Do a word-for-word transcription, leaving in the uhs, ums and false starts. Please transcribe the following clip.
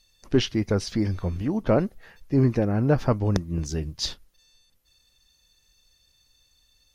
besteht aus vielen Computern, die miteinander verbunden sind.